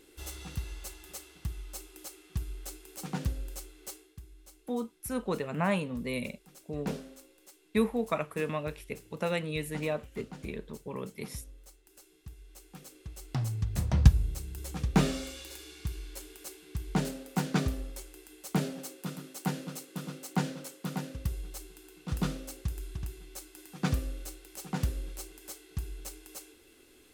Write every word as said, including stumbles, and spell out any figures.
方通行ではないので、こう両方から車が来てお互いに譲り合ってっていうところです。